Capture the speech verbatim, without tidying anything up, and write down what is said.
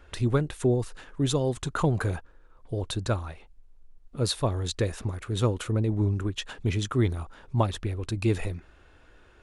He went forth resolved to conquer or to die, as far as death might result from any wound which Missus Greenow might be able to give him.